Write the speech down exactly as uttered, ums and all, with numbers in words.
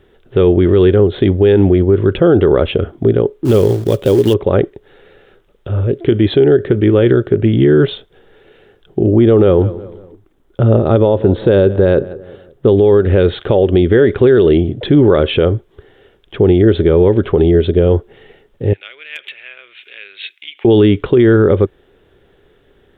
though we really don't see when we would return to Russia. We don't know what that would look like. Uh, it could be sooner, it could be later, it could be years. We don't know. Uh, I've often said that the Lord has called me very clearly to Russia twenty years ago, over twenty years ago, and I would have to have as equally clear of a